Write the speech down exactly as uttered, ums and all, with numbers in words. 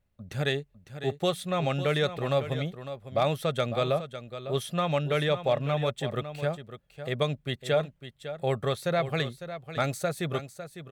ମଧ୍ୟରେ ଉପୋଷ୍ଣମଣ୍ଡଳୀୟ ତୃଣଭୂମି, ବାଉଁଶ ଜଙ୍ଗଲ, ଉଷ୍ଣମଣ୍ଡଳୀୟ ପର୍ଣ୍ଣମୋଚୀ ବୃକ୍ଷ ଏବଂ ପିଚର୍ ଓ ଡ୍ରୋସେରା ଭଳି ମାଂସାଶୀ ବୃକ୍ଷ ।